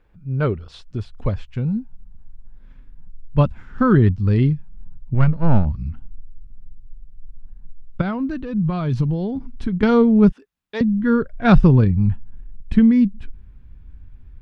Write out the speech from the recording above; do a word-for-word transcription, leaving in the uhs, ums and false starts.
noticed this question, but hurriedly went on. Found it advisable to go with Edgar Atheling to meet